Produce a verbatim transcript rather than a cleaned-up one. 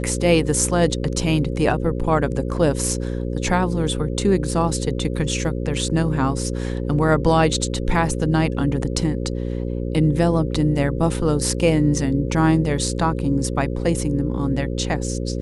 next day, the sledge attained the upper part of the cliffs. The travelers were too exhausted to construct their snow house and were obliged to pass the night under the tent, enveloped in their buffalo skins and drying their stockings by placing them on their chests.